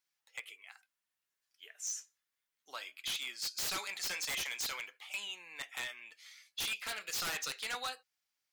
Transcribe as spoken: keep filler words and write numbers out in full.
picking at. Yes. Like, she's so into sensation and so into pain, and she kind of decides, like, you know what?